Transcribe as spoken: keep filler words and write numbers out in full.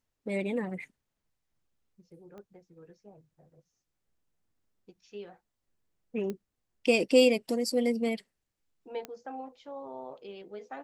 Deberían haber. De seguro, de seguro sí hay, tal vez. Qué chiva. Sí. ¿Qué, qué directores sueles ver? Me gusta mucho eh, Wes